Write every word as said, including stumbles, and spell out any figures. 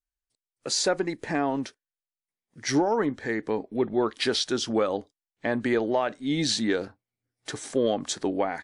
a seventy pound drawing paper would work just as well and be a lot easier to form to the wax.